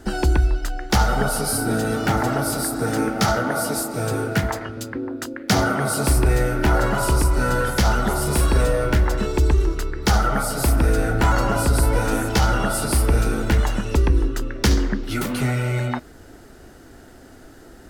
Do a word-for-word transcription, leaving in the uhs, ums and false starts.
Out of my system, out of my system, out of my system. Out of my system, out of my system, out of my system. Out of my system, out of my system, out of my system. You can't.